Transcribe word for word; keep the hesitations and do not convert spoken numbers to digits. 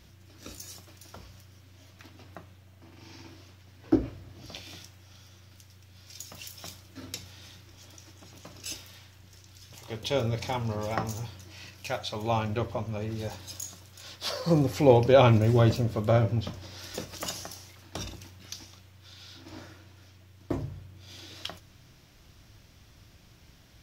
I could turn the camera around. The cats are lined up on the uh, on the floor behind me, waiting for bones.